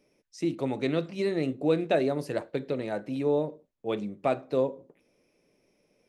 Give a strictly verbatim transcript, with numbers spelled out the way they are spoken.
Sí, como que no tienen en cuenta, digamos, el aspecto negativo o el impacto